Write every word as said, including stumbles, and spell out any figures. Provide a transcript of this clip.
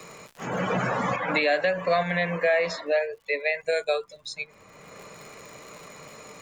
The other prominent guys were Devendra Gautam Singh.